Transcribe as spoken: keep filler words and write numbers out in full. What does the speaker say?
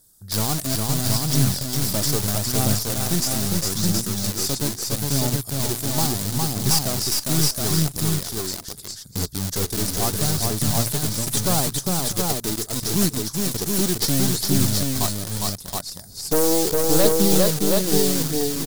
John John John Professor Professor Princeton University subject subject of mind discuss discuss theory applications. If you enjoyed today's podcast, subscribe subscribe subscribe weekly to the Food Chain podcast. So let me let me let me